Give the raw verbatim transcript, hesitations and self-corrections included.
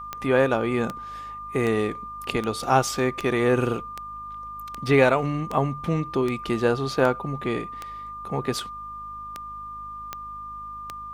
perspectiva de la vida, eh, que los hace querer llegar a un, a un punto y que ya eso sea como que, como que su